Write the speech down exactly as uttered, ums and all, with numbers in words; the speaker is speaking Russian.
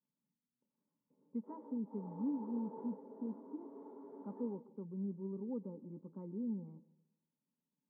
Вписавшиеся в гильдию чуть все те, какого кто бы ни был рода или поколения,